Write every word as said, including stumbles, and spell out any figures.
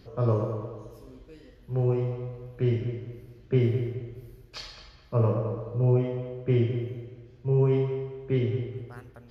alo mùi pi pi alo mùi pi mùi pi